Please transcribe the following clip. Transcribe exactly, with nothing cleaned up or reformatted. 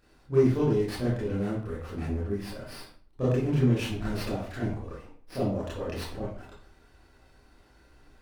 We fully expected an outbreak from him at recess, but the intermission passed off tranquilly, somewhat to our disappointment.